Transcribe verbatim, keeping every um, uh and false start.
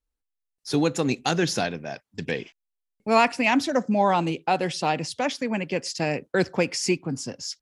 So what's on the other side of that debate? Well, actually, I'm sort of more on the other side, especially when it gets to earthquake sequences.